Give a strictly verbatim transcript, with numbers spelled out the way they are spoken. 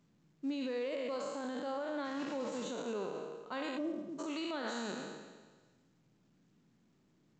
मी वेळेत बसस्थानकावर नाही पोहोचू शकलो आणि भूक चुकली माझी.